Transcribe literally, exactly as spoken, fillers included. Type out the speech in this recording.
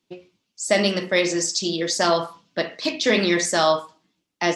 sending the phrases to yourself, but picturing yourself as